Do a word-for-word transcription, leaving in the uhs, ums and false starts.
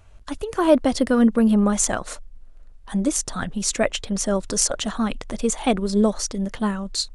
I think I had better go and bring him myself." And this time he stretched himself to such a height that his head was lost in the clouds.